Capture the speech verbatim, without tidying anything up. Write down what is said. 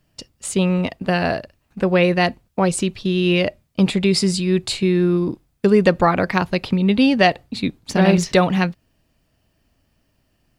seeing the the way that Y C P introduces you to really the broader Catholic community that you sometimes right. don't have